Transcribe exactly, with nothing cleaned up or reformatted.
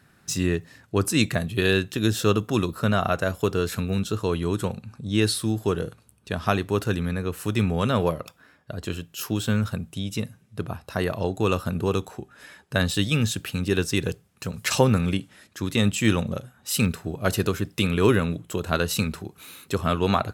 我自己感觉这个时候的布鲁克纳啊，在获得成功之后，有种耶稣或者像哈利波特里面那个伏地魔那味儿了啊，就是出身很低贱，对吧？他也熬过了很多的苦，但是硬是凭借着自己的这种超能力，逐渐聚拢了信徒，而且都是顶流人物做他的信徒，就好像罗马的